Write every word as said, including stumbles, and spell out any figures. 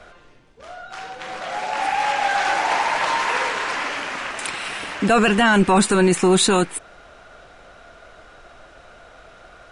Dobar dan, poštovani slušaoci.